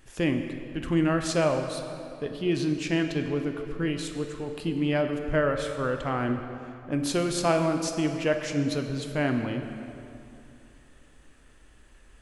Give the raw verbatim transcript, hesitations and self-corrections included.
think, between ourselves, that he is enchanted with a caprice which will keep me out of Paris for a time, and so silence the objections of his family.